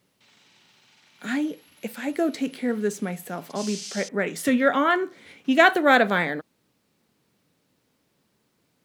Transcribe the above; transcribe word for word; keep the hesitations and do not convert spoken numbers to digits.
I, if I go take care of this myself, I'll be pre- ready. So you're on, you got the rod of iron.